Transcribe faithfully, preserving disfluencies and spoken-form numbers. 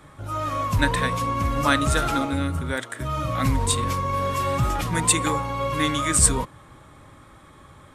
नाथाय मानि जाहोनाव नों आंखौ गारखो आं मिथिया मिथिगौ नोंनि गोसोआव